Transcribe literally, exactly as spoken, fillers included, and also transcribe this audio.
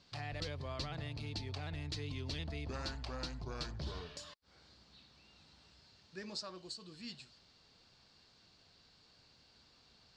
Had a river running, keep you gunning till you empty. Bang, bang, bang, bang. Daí, moçada, gostou do vídeo?